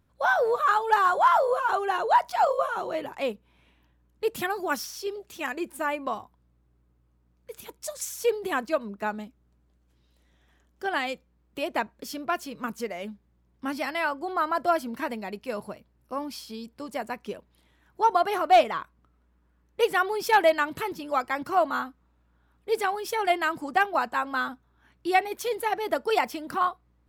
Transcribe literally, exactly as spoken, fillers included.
我有效啦，我有效啦，我就有效的啦。哎、欸，你听到我心痛，你知无？你听足心痛，足毋甘的。过来第一台新北市嘛一个，嘛是安尼哦。阮妈妈拄仔是毋确定甲你叫回，我讲是拄则才叫，我无要互买啦。你知影阮少年人趁钱偌艰苦吗？你知影阮少年人负担偌重吗？伊安尼凊彩买着几啊千箍，